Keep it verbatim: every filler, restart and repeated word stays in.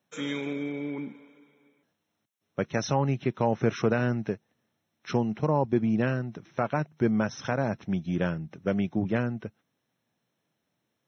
و کسانی که کافر شدند چون تو را ببینند فقط به مسخره‌ات میگیرند و میگویند